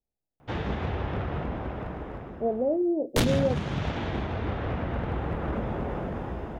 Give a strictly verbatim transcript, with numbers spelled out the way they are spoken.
والله هي